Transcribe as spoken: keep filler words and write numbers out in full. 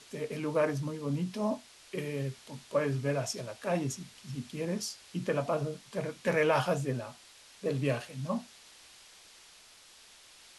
El lugar es muy bonito, eh, puedes ver hacia la calle si, si quieres y te, la pasas, te, te relajas de la, del viaje, ¿no?